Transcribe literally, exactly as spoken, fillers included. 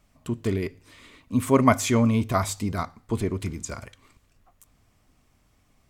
tutte le informazioni e i tasti da poter utilizzare.